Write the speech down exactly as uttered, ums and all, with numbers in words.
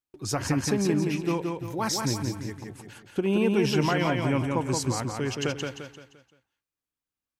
zachęcenie ludzi do własnych wypieków, które nie dość, że mają wyjątkowy smak, to jeszcze